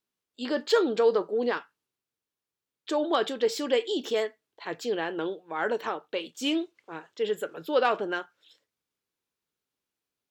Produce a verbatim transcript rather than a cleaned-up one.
一个郑州的姑娘，周末就这休这一天，她竟然能玩了趟北京啊，这是怎么做到的呢？